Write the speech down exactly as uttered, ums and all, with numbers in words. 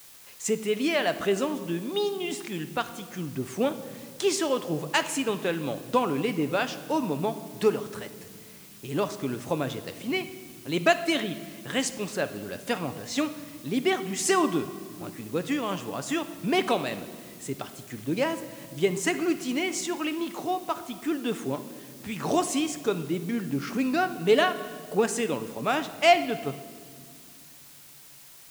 C'était lié à la présence de minuscules particules de foin qui se retrouvent accidentellement dans le lait des vaches au moment de leur traite. Et lorsque le fromage est affiné, les bactéries responsables de la fermentation libèrent du C O deux, moins qu'une voiture, hein, je vous rassure, mais quand même. Ces particules de gaz viennent s'agglutiner sur les micro-particules de foin, puis grossissent comme des bulles de chewing-gum, mais là, coincées dans le fromage, elles ne peuvent